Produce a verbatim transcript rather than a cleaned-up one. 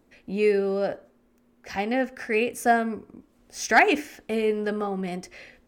You kind of create some strife in the moment